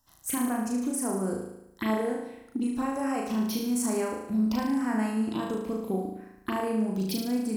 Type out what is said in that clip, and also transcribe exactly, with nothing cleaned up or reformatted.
सांग्रांथि फोसावो आरो बिफा गाहाय खान्थिनि सायाव हमथानो हानायनि आदबफोरखौ आरिमु बिथिङै